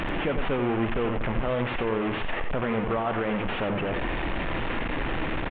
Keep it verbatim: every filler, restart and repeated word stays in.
Each episode will be filled with compelling stories covering a broad range of subjects.